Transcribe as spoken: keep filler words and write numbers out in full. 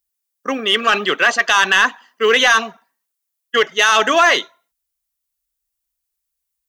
พรุ่งนี้วันหยุดราชการนะรู้หรือยังหยุดยาวด้วย